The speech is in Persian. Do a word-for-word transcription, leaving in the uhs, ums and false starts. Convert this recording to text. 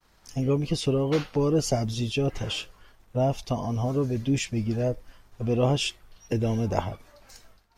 هنگامی که سراغ بار سبزیجاتش رفت تا آنها را به دوش بگیرد و به راهش ادامه دهد